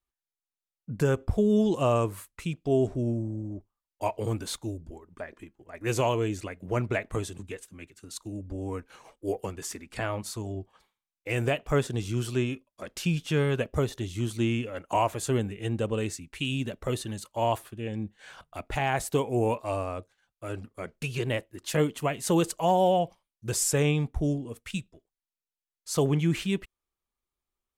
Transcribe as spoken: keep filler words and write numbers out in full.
the pool of people who are on the school board, black people, like there's always like one black person who gets to make it to the school board or on the city council. And that person is usually a teacher. That person is usually an officer in the N double A C P. That person is often a pastor or a, a, a deacon at the church, right? So it's all the same pool of people. So when you hear